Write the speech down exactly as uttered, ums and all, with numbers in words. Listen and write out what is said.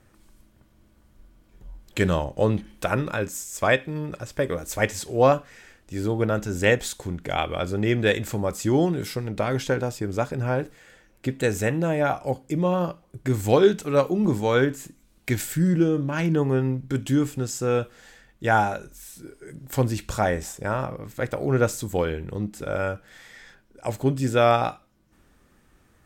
Genau. Und dann als zweiten Aspekt oder zweites Ohr die sogenannte Selbstkundgabe. Also neben der Information, die du schon dargestellt hast hier im Sachinhalt, gibt der Sender ja auch immer gewollt oder ungewollt Gefühle, Meinungen, Bedürfnisse ja, von sich preis. Ja, vielleicht auch ohne das zu wollen. Und äh, aufgrund dieser